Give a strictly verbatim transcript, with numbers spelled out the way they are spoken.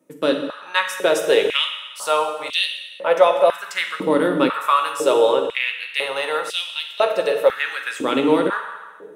But next best thing, huh? So we did. I dropped off the tape recorder, microphone, and so on, and a day later or so, I collected it from him with his running order.